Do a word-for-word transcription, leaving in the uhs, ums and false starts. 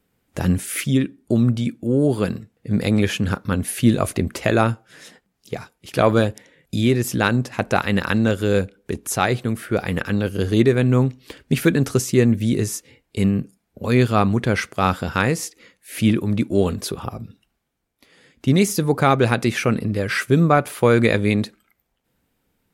Dann viel um die Ohren. Im Englischen hat man viel auf dem Teller. Ja, ich glaube, jedes Land hat da eine andere Bezeichnung für eine andere Redewendung. Mich würde interessieren, wie es in eurer Muttersprache heißt, viel um die Ohren zu haben. Die nächste Vokabel hatte ich schon in der Schwimmbadfolge erwähnt.